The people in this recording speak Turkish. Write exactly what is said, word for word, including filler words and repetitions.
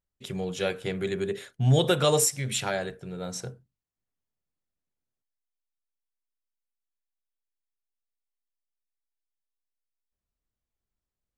kim olacak hem böyle böyle moda galası gibi bir şey hayal ettim nedense.